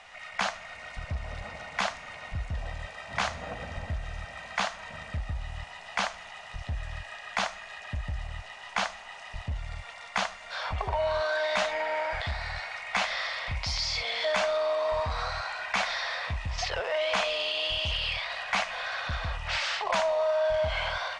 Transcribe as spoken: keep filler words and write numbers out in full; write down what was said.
Three, four,